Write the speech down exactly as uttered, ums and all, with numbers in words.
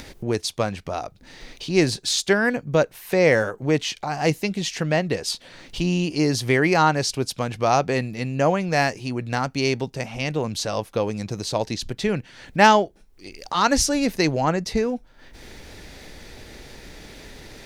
with SpongeBob. He is stern but fair, which I think is tremendous. He is very honest with SpongeBob, and in knowing that he would not be able to handle himself going into the Salty Spittoon. Now, honestly, if they wanted to,